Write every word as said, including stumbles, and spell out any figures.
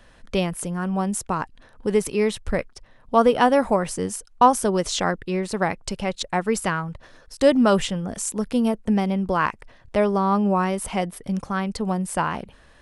dancing on one spot, with his ears pricked, while the other horses, also with sharp ears erect to catch every sound, stood motionless, looking at the men in black, their long, wise heads inclined to one side.